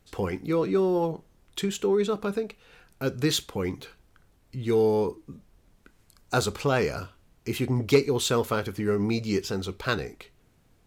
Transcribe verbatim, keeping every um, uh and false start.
point, you're you're two stories up, I think. At this point, you're, as a player, if you can get yourself out of your immediate sense of panic,